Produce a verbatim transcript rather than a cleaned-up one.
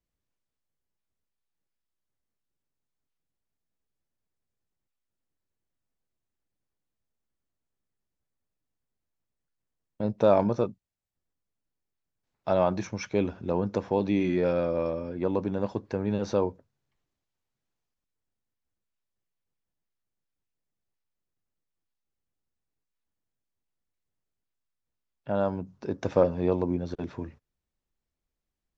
انت عامة، انا ما عنديش مشكلة لو انت فاضي. آه، يلا بينا ناخد تمرينة سوا. انا مت- اتفقنا، يلا بينا زي الفل.